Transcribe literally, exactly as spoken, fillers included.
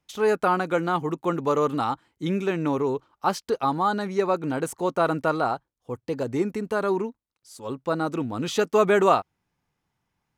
ಆಶ್ರಯ ತಾಣಗಳ್ನ ಹುಡುಕ್ಕೊಂಡ್ ಬರೋರ್ನ ಇಂಗ್ಲೆಂಡ್ನೋರು ಅಷ್ಟ್ ಅಮಾನವೀಯವಾಗ್ ನಡ್ಸ್ಕೊತಾರಂತಲ್ಲ, ಹೊಟ್ಟೆಗ್ ಅದೇನ್ ತಿಂತಾರ್ ಅವ್ರು? ಸ್ವಲ್ಪನಾದ್ರೂ ಮನುಷ್ಯತ್ವ ಬೇಡ್ವಾ!